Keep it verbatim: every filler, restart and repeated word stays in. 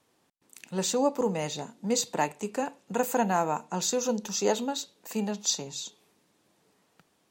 La seua promesa més pràctica refrenava els seus entusiasmes financers.